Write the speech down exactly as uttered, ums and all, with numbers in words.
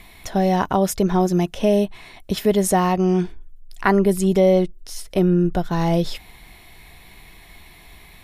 teuer aus dem Hause Mackay. Ich würde sagen, angesiedelt im Bereich